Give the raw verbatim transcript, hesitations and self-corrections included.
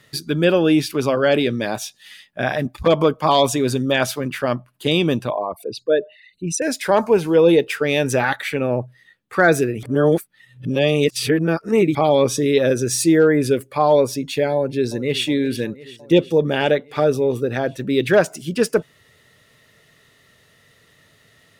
The Middle East was already a mess, uh, and public policy was a mess when Trump came into office. But he says Trump was really a transactional president. He should not need policy as a series of policy challenges and issues and diplomatic puzzles that had to be addressed. He just